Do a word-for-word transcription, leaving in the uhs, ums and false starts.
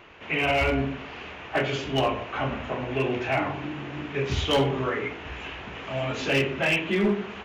and I just love coming from a little town. It's so great. I want to say thank you